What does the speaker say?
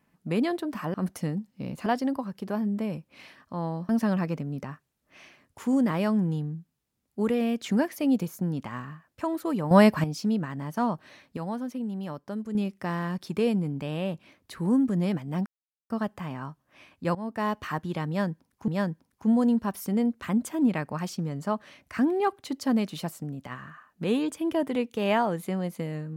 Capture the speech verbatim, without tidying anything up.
매년 좀 달라. 아무튼 예, 달라지는 것 같기도 한데 어, 상상을 하게 됩니다. 구나영님, 올해 중학생이 됐습니다. 평소 영어에 관심이 많아서 영어 선생님이 어떤 분일까 기대했는데 좋은 분을 만난 것 같아요. 영어가 밥이라면 구면 굿모닝 팝스는 반찬이라고 하시면서 강력 추천해 주셨습니다. 매일 챙겨 들을게요. 웃음 웃음.